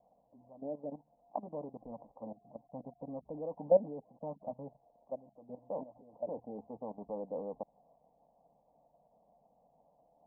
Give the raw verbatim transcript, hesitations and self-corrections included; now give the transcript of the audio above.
Zamierzam, a wybory dopiero pod koniec dwa tysiące czternastego roku będzie jeszcze czas, aby zrobić sobie to. Wcześniej słyszał wypowiedź Europa.